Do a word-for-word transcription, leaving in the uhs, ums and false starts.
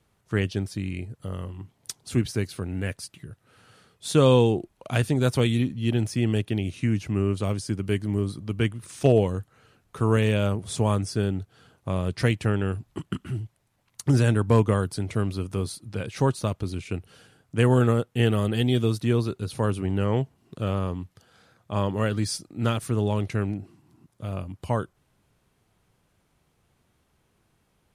free agency um, sweepstakes for next year. So I think that's why you you didn't see him make any huge moves. Obviously, the big moves, the big four, Correa, Swanson, uh, Trey Turner, Xander Bogaerts, in terms of those that shortstop position, they weren't in on any of those deals as far as we know, um, um, or at least not for the long term um, part.